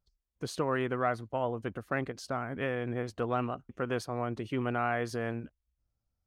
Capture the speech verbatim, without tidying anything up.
the story, The Rise and Fall of Victor Frankenstein and his dilemma. For this, I wanted to humanize and